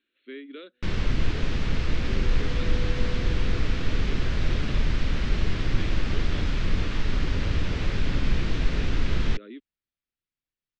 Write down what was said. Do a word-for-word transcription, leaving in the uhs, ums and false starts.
Feira.